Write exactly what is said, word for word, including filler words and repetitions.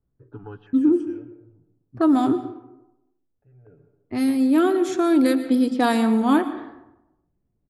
Ettim Hı hı. açıkçası ya. Tamam. Dinliyorum. Ee, yani şöyle bir hikayem var.